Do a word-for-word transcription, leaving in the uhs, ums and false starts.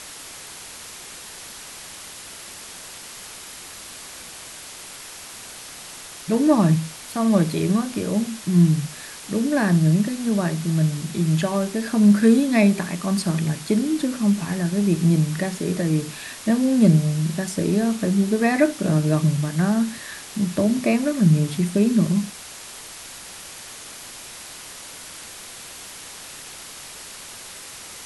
Đúng rồi, xong rồi chị mới kiểu ừ, đúng là những cái như vậy thì mình enjoy cái không khí ngay tại concert là chính, chứ không phải là cái việc nhìn ca sĩ. Tại vì nếu muốn nhìn ca sĩ á, phải mua cái vé rất là gần và nó tốn kém rất là nhiều chi phí nữa.